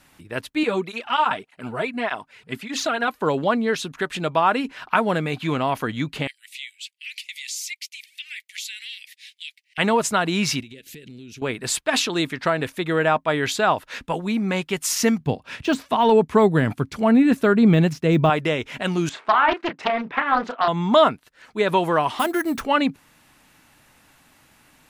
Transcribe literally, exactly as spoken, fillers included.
That's B O D I. And right now, if you sign up for a one-year subscription to Body, I want to make you an offer you can't refuse. I'll give you sixty-five percent off. Look, I know it's not easy to get fit and lose weight, especially if you're trying to figure it out by yourself, but we make it simple. Just follow a program for twenty to thirty minutes day by day and lose five to ten pounds a month. We have over one hundred twenty